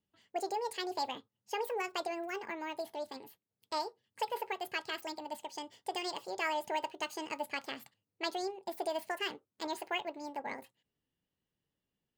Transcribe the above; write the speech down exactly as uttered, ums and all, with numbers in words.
would you do me a tiny favor? Show me some love by doing one or more of these three things. A. Click the support this podcast link in the description to donate a few dollars toward the production of this podcast. My dream is to do this full time, and your support would mean the world.